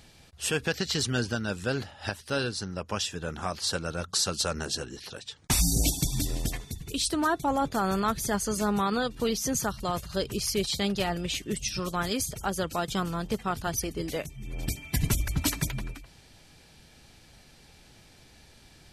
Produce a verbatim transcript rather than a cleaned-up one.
Söhbəti keçməzdən əvvəl həftə ərzində baş verən hadisələrə qısaca nəzər yetirək. İctimai Palatanın aksiyası zamanı polisin saxladığı İsveçdən gəlmiş üç jurnalist Azərbaycandan deportasiya edildi.